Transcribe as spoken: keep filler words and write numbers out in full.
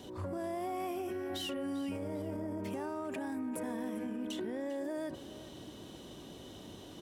灰树叶飘转在这